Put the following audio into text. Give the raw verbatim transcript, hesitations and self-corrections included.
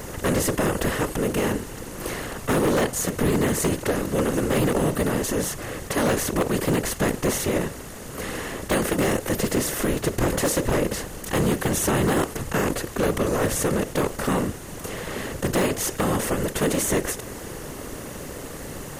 and is about to happen again. I will let Sabrina Ziegler, one of the main organisers, tell us what we can expect this year. Don't forget that it is free to participate, and you can sign up at global life summit dot com. The dates are from the twenty-sixth